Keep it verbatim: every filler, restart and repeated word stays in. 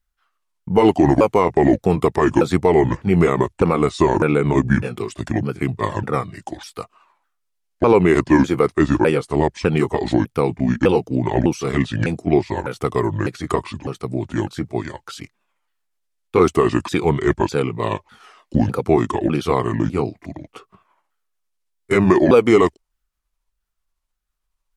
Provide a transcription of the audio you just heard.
Valkoinen vapaa-palo kuntapaikasi palon nimeämättömälle saarelle noin viidentoista kilometrin päähän rannikosta. Palomiehet löysivät vesirajasta lapsen, joka osoittautui elokuun alussa Helsingin Kulosaaresta kadonneeksi kaksitoistavuotiaaksi pojaksi. Toistaiseksi on epäselvää, kuinka poika oli saarelle joutunut. Emme ole vielä